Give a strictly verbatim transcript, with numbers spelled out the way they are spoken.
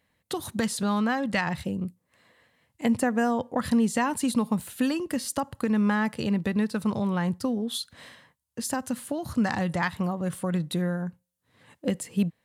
toch best wel een uitdaging. En terwijl organisaties nog een flinke stap kunnen maken in het benutten van online tools, staat de volgende uitdaging alweer voor de deur. Het